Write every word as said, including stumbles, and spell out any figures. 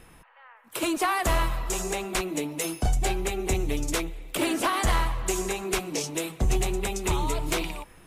괜찮아 딩딩딩딩딩 딩딩딩딩딩 괜찮아 딩딩딩딩딩 딩딩딩딩딩